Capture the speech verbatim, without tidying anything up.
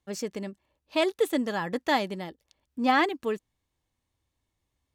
ആവശ്യത്തിനും health centre അടുത്തായതിനാൽ ഞാൻ ഇപ്പോൾ